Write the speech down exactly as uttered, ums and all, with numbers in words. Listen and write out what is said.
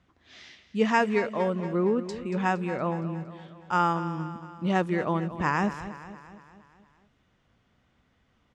You have your own route, you have your own um you have your own path.